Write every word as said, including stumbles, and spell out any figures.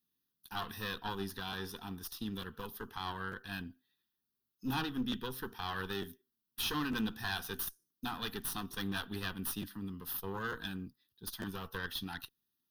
out-hit all these guys on this team that are built for power, and not even be built for power. They've shown it in the past. It's not like it's something that we haven't seen from them before, and just turns out they're actually not